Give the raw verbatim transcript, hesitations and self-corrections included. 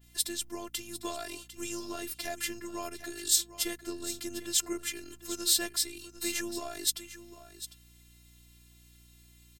This is brought to you by Real Life Captioned Eroticas. Check the link in the description for the sexy, visualized, visualized.